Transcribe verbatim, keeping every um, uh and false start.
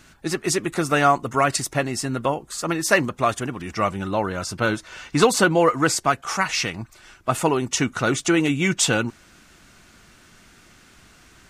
Is it, is it because they aren't the brightest pennies in the box? I mean, the same applies to anybody who's driving a lorry, I suppose. He's also more at risk by crashing, by following too close, doing a U-turn.